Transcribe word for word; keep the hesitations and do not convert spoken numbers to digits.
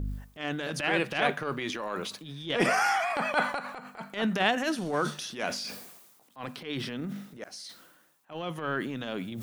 And that's that, great if that, Jack Kirby is your artist. Yeah. And that has worked. Yes. On occasion. Yes. However, you know, you